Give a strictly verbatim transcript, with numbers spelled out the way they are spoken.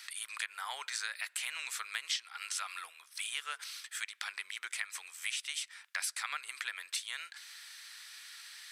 eben genau diese Erkennung von Menschenansammlung wäre für die Pandemiebekämpfung wichtig. Das kann man implementieren.